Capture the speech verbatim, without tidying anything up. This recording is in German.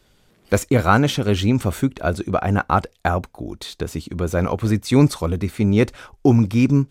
Das iranische Regime verfügt also über eine Art Erbgut, das sich über seine Oppositionsrolle definiert, umgeben